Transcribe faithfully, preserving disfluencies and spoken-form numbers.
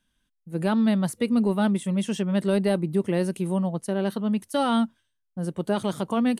וגם מספיק מגוון בשביל מישהו שבאמת לא יודע בדיוק לאיזה כיוון הוא רוצה ללכת במקצוע, אז זה פותח לך כל מיני